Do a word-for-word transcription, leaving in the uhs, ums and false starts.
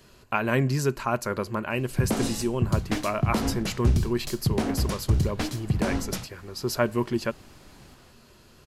Allein diese Tatsache, dass man eine feste Vision hat, die bei achtzehn Stunden durchgezogen ist, sowas wird, glaube ich, nie wieder existieren. Es ist halt wirklich